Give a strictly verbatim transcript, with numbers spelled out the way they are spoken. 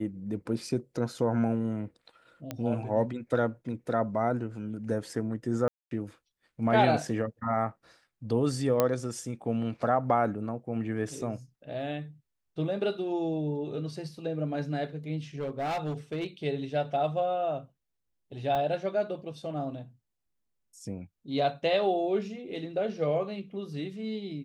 E depois que você transforma um, Um um hobby, né? hobby em, tra- em trabalho, deve ser muito exaustivo. Imagina, Cara, você jogar doze horas assim como um trabalho, não como diversão. ex- é. Tu lembra do. Eu não sei se tu lembra, mas na época que a gente jogava, o Faker, ele já tava. Ele já era jogador profissional, né? Sim. E até hoje ele ainda joga, inclusive